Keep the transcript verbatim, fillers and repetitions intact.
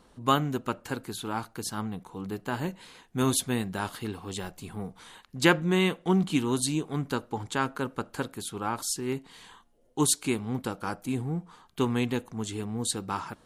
بند پتھر کے سوراخ کے سامنے کھول دیتا ہے، میں اس میں داخل ہو جاتی ہوں۔ جب میں ان کی روزی ان تک پہنچا کر پتھر کے سوراخ سے اس کے منہ تک آتی ہوں تو میڈک مجھے منہ سے باہر